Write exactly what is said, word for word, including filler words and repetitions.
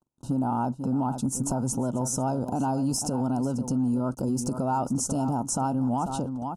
You know, I've been watching since I was little, so I, and I used to, when I lived in New York, I used to go out and stand outside and watch it.